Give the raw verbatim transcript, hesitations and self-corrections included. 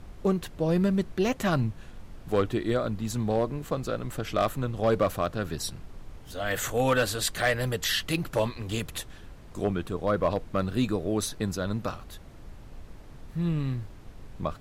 Und Bäume mit Blättern, wollte er an diesem Morgen von seinem verschlafenen Räubervater wissen. Sei froh, dass es keine mit Stinkbomben gibt, grummelte Räuberhauptmann rigoros in seinen Bart. Hm,